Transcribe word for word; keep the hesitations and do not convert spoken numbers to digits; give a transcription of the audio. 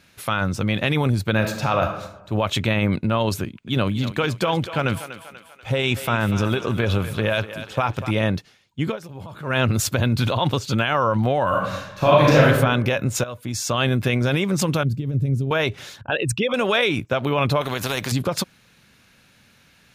fans. I mean, anyone who's been out to Tallaght to watch a game knows that, you know, you guys don't kind of pay fans a little bit of yeah, clap at the end. You guys will walk around and spend almost an hour or more talking to every fan, getting selfies, signing things, and even sometimes giving things away. And it's given away that we want to talk about today, because you've got some